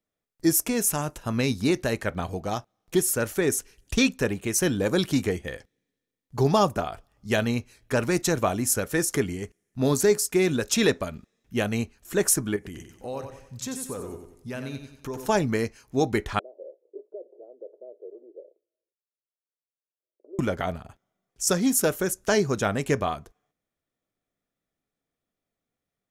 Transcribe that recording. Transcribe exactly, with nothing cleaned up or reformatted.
इसके साथ हमें यह तय करना होगा कि सरफेस ठीक तरीके से लेवल की गई है। घुमावदार यानी कर्वेचर वाली सरफेस के लिए मोज़ेक्स के लचीलेपन यानी फ्लेक्सिबिलिटी और जिस स्वरूप यानी प्रोफाइल में वो बिठाना है उसका ध्यान रखना जरूरी है। ग्लू लगाना। सही सरफेस तय हो जाने के बाद